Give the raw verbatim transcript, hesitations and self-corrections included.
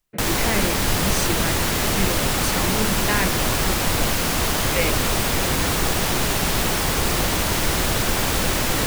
不太很喜欢那种强度很大的。对。